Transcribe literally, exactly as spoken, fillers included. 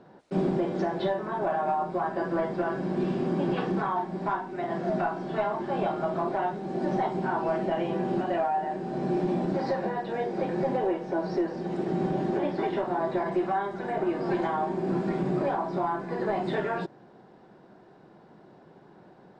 Ladies and gentlemen, we're about flight at Lisbon. It is now five minutes past twelve a m local time, the same hour that in Madeira Island. This refers to six in degrees Celsius. Please switch off our turn device to maybe you see now. We also ask you to make sure your